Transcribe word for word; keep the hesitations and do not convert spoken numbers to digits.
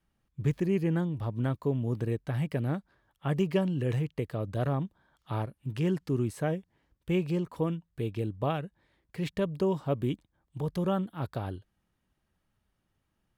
ᱵᱷᱤᱛᱨᱤ ᱨᱮᱱᱟᱜ ᱵᱷᱟᱵᱽᱱᱟ ᱠᱚ ᱢᱩᱫᱽᱨᱮ ᱛᱟᱦᱮᱸ ᱠᱟᱱᱟ ᱟᱹᱰᱤᱜᱟᱱ ᱞᱟᱹᱲᱦᱟᱹᱭ ᱴᱮᱠᱟᱣ ᱫᱟᱨᱟᱢ ᱟᱨ ᱜᱮᱞ ᱛᱩᱨᱩᱭᱥᱟᱭ ᱯᱮᱜᱮᱞ ᱠᱷᱚᱱ ᱯᱮᱜᱮᱞ ᱵᱟᱨ ᱠᱷᱨᱤᱥᱴᱟᱵᱫᱚ ᱦᱟᱹᱵᱤᱡ ᱵᱚᱛᱚᱨᱟᱱ ᱟᱠᱟᱞ ᱾